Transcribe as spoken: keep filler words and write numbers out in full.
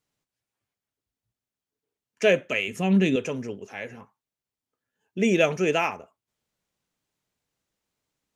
在北方这个政治舞台上，力量最大的